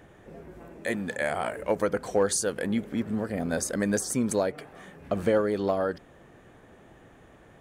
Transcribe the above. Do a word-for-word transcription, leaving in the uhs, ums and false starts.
And uh, over the course of, and you, you've been working on this, I mean, this seems like a very large